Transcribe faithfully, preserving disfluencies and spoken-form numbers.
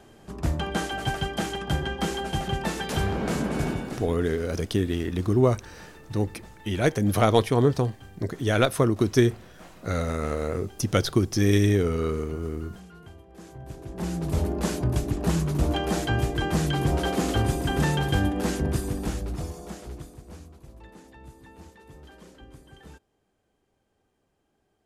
Pour euh, attaquer les, les Gaulois. Donc, et là, tu as une vraie aventure en même temps. Donc, il y a à la fois le côté euh, petit pas de côté. Euh...